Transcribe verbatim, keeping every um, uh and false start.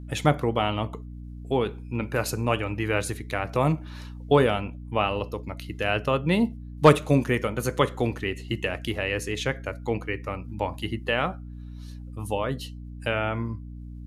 és megpróbálnak persze nagyon diversifikáltan olyan vállalatoknak hitelt adni, vagy konkrétan, ezek vagy konkrét hitelkihelyezések, tehát konkrétan banki hitel, vagy um,